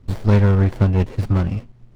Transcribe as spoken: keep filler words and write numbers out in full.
later refunded his money.